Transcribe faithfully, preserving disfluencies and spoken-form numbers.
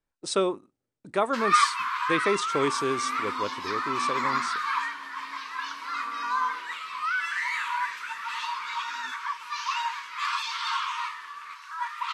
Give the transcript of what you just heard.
So governments, they face choices with what to do with these savings.